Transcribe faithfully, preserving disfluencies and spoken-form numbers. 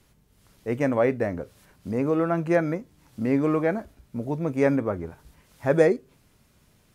ඒ කියන්නේ wide angle. මේගොල්ලෝ නම් කියන්නේ මේගොල්ලෝ ගැන මුකුත්ම කියන්න එපා කියලා. හැබැයි